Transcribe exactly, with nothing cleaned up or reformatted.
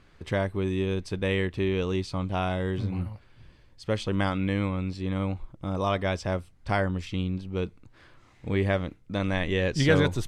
the track with you. It's a day or two at least on tires, and wow. especially mounting new ones. You know, uh, a lot of guys have tire machines, but we haven't done that yet. You so. guys got the